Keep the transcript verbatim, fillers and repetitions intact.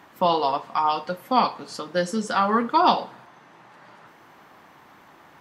fall off out of focus. So this is our goal.